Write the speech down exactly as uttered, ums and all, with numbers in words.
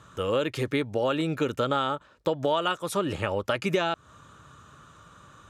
दर खेपे बॉलिंग करतना तो बॉलाक असो ल्हेंवता कित्याक?